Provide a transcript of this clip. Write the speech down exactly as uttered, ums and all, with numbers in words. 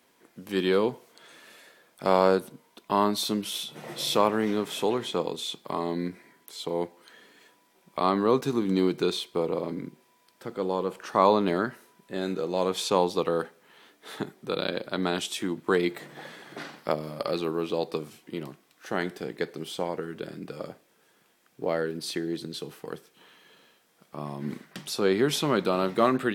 video uh, on some soldering of solar cells. Um, so I'm relatively new at this, but um, took a lot of trial and error and a lot of cells that are that I, I managed to break uh, as a result of you know trying to get them soldered and uh, wired in series and so forth. Um, so here's some I've done. I've gone pretty